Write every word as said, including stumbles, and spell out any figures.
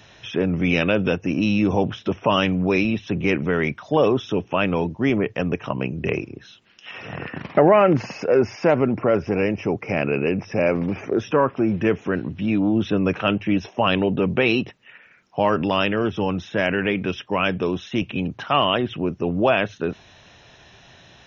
in Vienna that the E U hopes to find ways to get very close to a final agreement in the coming days. Iran's uh, seven presidential candidates have starkly different views in the country's final debate. Hardliners on Saturday described those seeking ties with the West as